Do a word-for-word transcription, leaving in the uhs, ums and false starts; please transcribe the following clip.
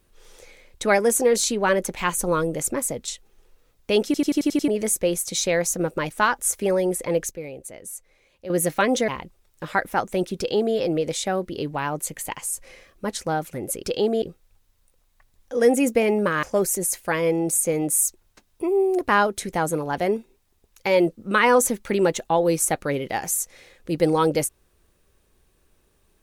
To our listeners, she wanted to pass along this message. Thank you for giving me the space to share some of my thoughts, feelings, and experiences. It was a fun journey. A heartfelt thank you to Amy, and may the show be a wild success. Much love, Lindsay. To Amy, Lindsay's been my closest friend since mm, about two thousand eleven, and miles have pretty much always separated us. We've been long distance.